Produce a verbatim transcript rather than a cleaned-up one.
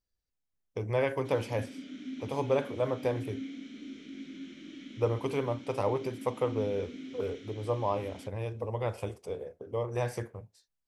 في دماغك وانت مش حاسس. انت تاخد بالك لما بتعمل كده. ده من كتر ما انت اتعودت تفكر ب... ب... بنظام معين، عشان هي البرمجه هتخليك ت... اللي هو ليها سيكونس.